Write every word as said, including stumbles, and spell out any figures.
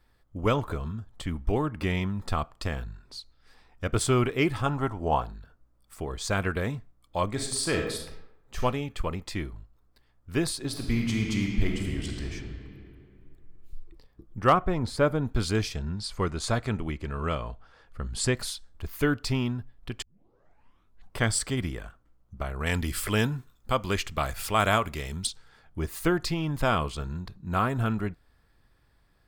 Welcome to Board Game Top Tens, episode eight hundred one, for Saturday, August sixth, twenty twenty-two. This is the B G G Page Views edition. Dropping seven positions for the second week in a row, from six to thirteen to two. Cascadia, by Randy Flynn, published by Flat Out Games, with thirteen thousand nine hundred.